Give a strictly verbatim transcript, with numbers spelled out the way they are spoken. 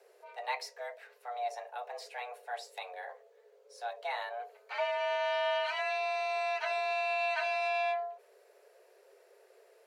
The next group for me is an open string first finger. So again,